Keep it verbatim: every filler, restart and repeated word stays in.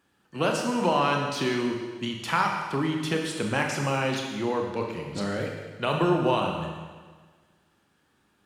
Let's move on to the top three tips to maximize your bookings. All right. Number one,